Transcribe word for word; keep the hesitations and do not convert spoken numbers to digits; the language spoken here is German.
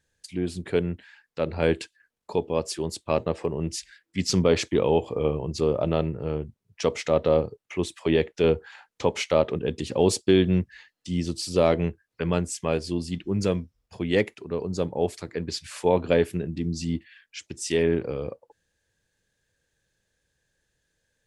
lösen können, dann halt Kooperationspartner von uns, wie zum Beispiel auch äh, unsere anderen äh, Jobstarter Plus Projekte, Topstart und Endlich Ausbilden, die sozusagen, wenn man es mal so sieht, unserem Projekt oder unserem Auftrag ein bisschen vorgreifen, indem sie speziell äh,